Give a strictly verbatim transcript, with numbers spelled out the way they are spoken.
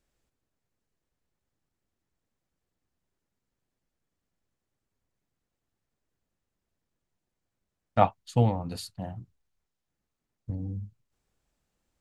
あ、そうなんですね。うん。